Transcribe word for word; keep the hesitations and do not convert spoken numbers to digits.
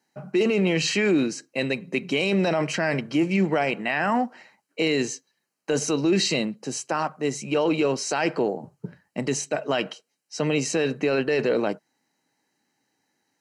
been in your shoes, and the, the game that I'm trying to give you right now is the solution to stop this yo-yo cycle. And to stop, like somebody said the other day, they're like,